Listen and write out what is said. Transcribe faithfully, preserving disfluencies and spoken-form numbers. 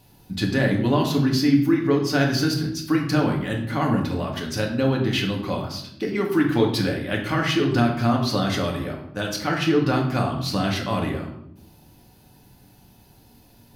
Today, we'll also receive free roadside assistance, free towing, and car rental options at no additional cost. Get your free quote today at carshield dot com slash audio. That's carshield dot com slash audio.